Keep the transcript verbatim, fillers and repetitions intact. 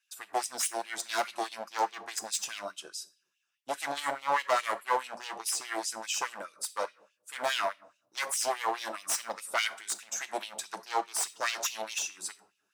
for business leaders navigating global business challenges. You can learn more about our Growing Global series in the show notes, but for now, let's zero in on some of the factors contributing to the global supply chain issues of